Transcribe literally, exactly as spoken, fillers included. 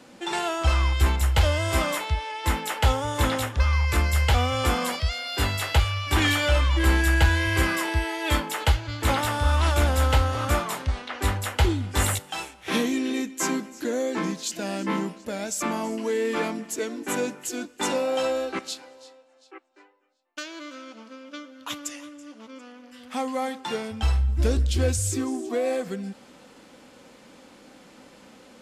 Pass my way, I'm tempted to touch. Alright then, the dress you're wearing